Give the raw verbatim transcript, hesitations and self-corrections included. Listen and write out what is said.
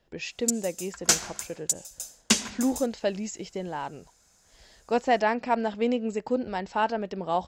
bestimmender Geste den Kopf schüttelte. Fluchend verließ ich den Laden. Gott sei Dank kam nach wenigen Sekunden mein Vater mit dem Rauch